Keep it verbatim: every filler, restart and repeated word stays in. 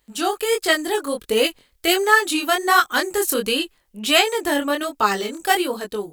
જો કે, ચંદ્રગુપ્તે તેમના જીવનના અંત સુધી જૈન ધર્મનું પાલન કર્યું હતું.